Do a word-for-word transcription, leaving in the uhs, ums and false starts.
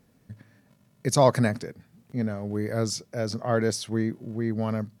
it's all connected. You know, we as as an artist, we we want to